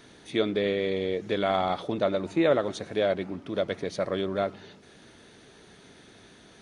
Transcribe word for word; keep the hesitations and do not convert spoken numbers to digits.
De, de la Junta de Andalucía, de la Consejería de Agricultura, Pesca y Desarrollo Rural,